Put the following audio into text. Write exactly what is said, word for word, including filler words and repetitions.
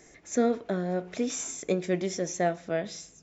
so uh please introduce yourself first